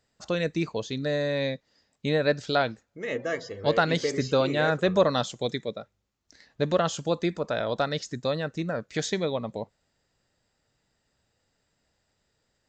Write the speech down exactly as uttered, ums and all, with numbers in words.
Αυτό είναι τείχος, είναι, είναι red flag. Ναι, εντάξει. Όταν έχεις την τόνια εύκολα. Δεν μπορώ να σου πω τίποτα. Δεν μπορώ να σου πω τίποτα. Όταν έχεις την τόνια, τι να... ποιος είμαι εγώ να πω.